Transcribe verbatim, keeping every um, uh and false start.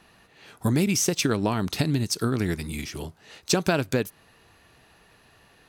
Or maybe set your alarm ten minutes earlier than usual. Jump out of bed